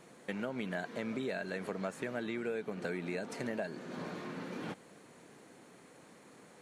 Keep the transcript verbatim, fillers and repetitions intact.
En nómina, envía la información al libro de contabilidad general.